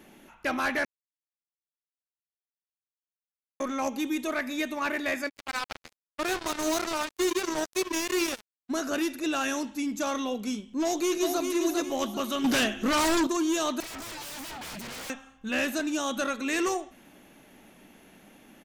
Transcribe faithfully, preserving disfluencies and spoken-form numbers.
टमाटर और लौकी भी तो रखी है तुम्हारे लहसुन बराबर। अरे मनोहर लाल जी ये लौकी मेरी है, मैं खरीद के लाया हूँ तीन चार लौकी। लौकी की सब्जी मुझे बहुत पसंद है। राहुल तो ये अदरक लहसुन या अदरक ले लो।